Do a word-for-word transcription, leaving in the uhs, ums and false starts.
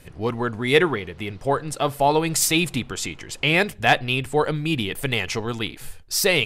Woodward reiterated the importance of following safety procedures and that need for immediate financial relief, saying